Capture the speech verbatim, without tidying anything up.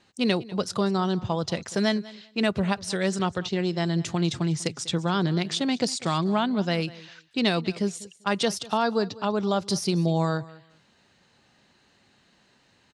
you know, what's going on in politics. And then, you know, perhaps there is an opportunity then in twenty twenty-six to run and actually make a strong run where they, you know, because I just, I would, I would love to see more